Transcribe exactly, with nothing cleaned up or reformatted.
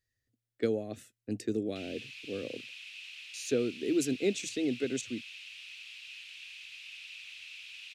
go off into the wide world. So it was an interesting and bittersweet